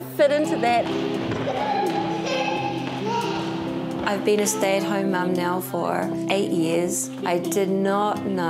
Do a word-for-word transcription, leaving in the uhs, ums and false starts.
fit into that. I've been a stay-at-home mum now for eight years. I did not know